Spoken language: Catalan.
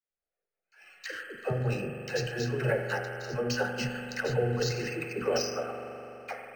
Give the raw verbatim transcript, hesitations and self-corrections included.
Va morir després d'un regnat de dotze anys que fou pacífic i pròsper.